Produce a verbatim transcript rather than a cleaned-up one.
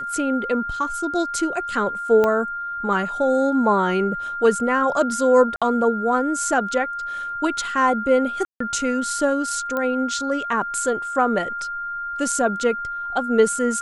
seemed impossible to account for, my whole mind was now absorbed on the one subject which had been hitherto so strangely absent from it, the subject of Missus